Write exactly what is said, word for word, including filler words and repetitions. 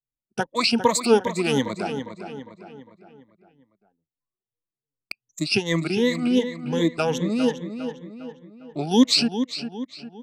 Так очень простое определение модали. С течением времени мы должны лучше